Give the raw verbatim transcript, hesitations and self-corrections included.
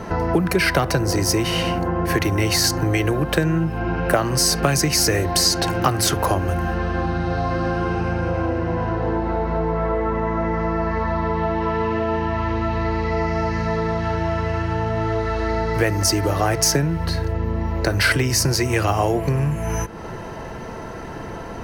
und gestatten Sie sich, für die nächsten Minuten ganz bei sich selbst anzukommen. Wenn Sie bereit sind, dann schließen Sie Ihre Augen